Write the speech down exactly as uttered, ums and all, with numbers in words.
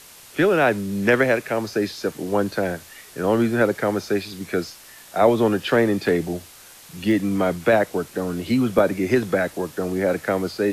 Phil and I never had a conversation except for one time. And the only reason we had a conversation is because I was on the training table getting my back work done. He was about to get his back work done. We had a conversation.